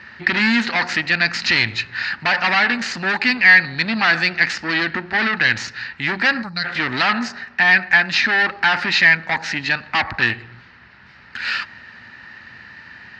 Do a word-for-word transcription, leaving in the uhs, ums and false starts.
increased oxygen exchange. By avoiding smoking and minimizing exposure to pollutants, you can protect your lungs and ensure efficient oxygen uptake.